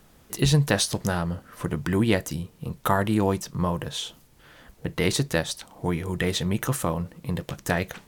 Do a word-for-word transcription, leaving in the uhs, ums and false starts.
Dit is een testopname voor de Blue Yeti in cardioid modus. Met deze test hoor je hoe deze microfoon in de praktijk